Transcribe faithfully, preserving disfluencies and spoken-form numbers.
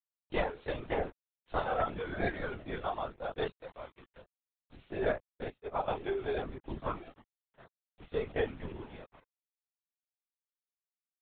Gel sen gel. Sana randevu veriyorum diyor namazda beş defa gitsin. Size beş defa randevu veren bir kullanmıyor. Sen kendin bunu yap.